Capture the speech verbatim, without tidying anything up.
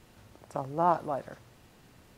It's a lot lighter.